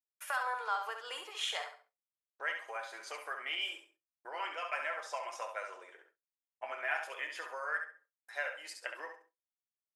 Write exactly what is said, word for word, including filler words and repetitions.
fell in love with leadership? Great question. So for me, growing up, I never saw myself as a leader. I'm a natural introvert. Had, used, I grew up